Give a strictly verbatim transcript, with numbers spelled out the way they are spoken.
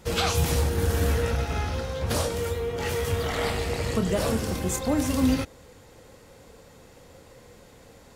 Подготовка к использованию.